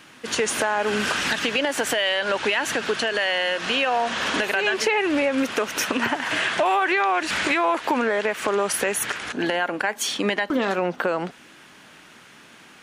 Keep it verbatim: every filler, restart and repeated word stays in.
Ce să arunc? Ar fi bine să se înlocuiască cu cele biodegradabile? Sincer, mie mi totul. Ori, ori, eu oricum le refolosesc. Le aruncați imediat? Le aruncăm.